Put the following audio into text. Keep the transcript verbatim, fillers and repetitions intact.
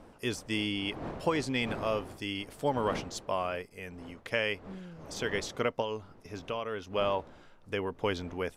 is the poisoning of the former Russian spy in the U K, mm. Sergei Skripal, his daughter as well. They were poisoned with